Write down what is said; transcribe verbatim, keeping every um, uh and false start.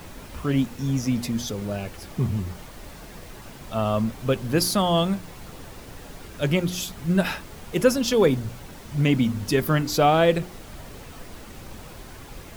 pretty easy to select. Mm-hmm. Um, but this song, again, sh- it doesn't show a maybe different side,